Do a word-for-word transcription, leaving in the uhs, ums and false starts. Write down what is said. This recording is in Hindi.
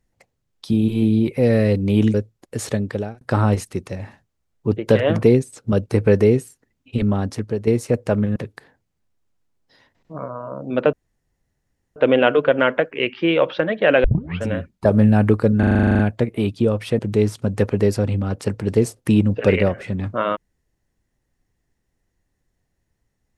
कि अ, नील श्रृंखला कहाँ स्थित है? ठीक उत्तर है। प्रदेश, मध्य प्रदेश, हिमाचल प्रदेश या तमिलनाडु? अ, मतलब तमिलनाडु कर्नाटक एक ही ऑप्शन है कि अलग ऑप्शन जी, है? तमिलनाडु, कर्नाटक एक ही ऑप्शन, प्रदेश, मध्य प्रदेश और हिमाचल प्रदेश तीन ऊपर चलिए। के ऑप्शन है। हाँ,